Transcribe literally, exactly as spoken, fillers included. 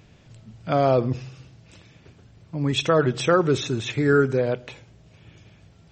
Um, when we started services here, that